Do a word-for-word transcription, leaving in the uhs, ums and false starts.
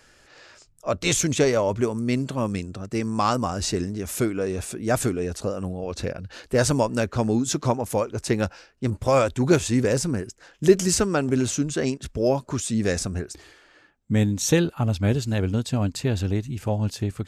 Og det synes jeg, jeg oplever mindre og mindre. Det er meget, meget sjældent, jeg føler, jeg, jeg føler, jeg træder nogle over tæerne. Det er som om, når jeg kommer ud, så kommer folk og tænker, jamen prøv at du kan sige hvad som helst. Lidt ligesom man ville synes, at ens bror kunne sige hvad som helst. Men selv Anders Matthesen er vel nødt til at orientere sig lidt i forhold til for